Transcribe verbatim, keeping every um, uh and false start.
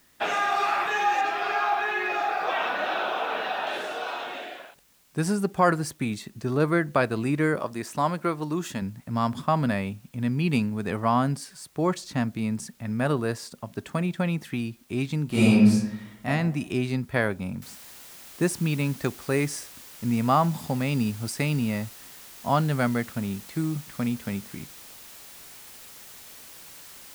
This is the part of the speech delivered by the leader of the Islamic Revolution, Imam Khamenei, in a meeting with Iran's sports champions and medalists of the twenty twenty-three Asian Games and the Asian Para Games. This meeting took place in the Imam Khomeini Hosseinieh on November twenty-second, twenty twenty-three.